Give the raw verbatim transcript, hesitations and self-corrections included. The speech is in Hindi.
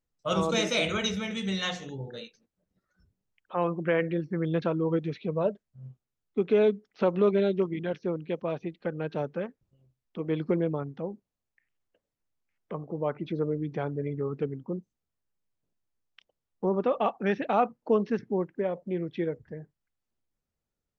और हाँ उसको ऐसे बिल्कुल। एडवर्टीजमेंट भी मिलना शुरू हो गई थी। हाँ उनको ब्रांड डील्स भी मिलने चालू हो गई थी उसके बाद, क्योंकि सब लोग है ना जो विनर्स है उनके पास ही करना चाहता है। तो बिल्कुल मैं मानता हूँ, तो हमको बाकी चीज़ों में भी ध्यान देने की जरूरत है बिल्कुल। वो बताओ आ, वैसे आप कौन से स्पोर्ट पे अपनी रुचि रखते हैं?